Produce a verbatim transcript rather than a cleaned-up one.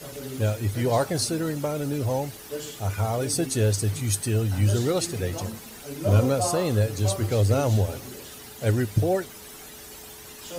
Now, if you are considering buying a new home, I highly suggest that you still use a real estate agent. And I'm not saying that just because I'm one. A report